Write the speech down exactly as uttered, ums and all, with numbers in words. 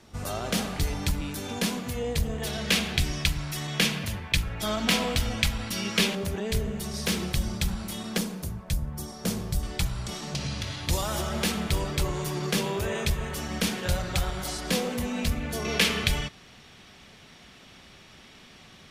Para que ni tuvieras amor y comprensión. Cuando todo era más bonito.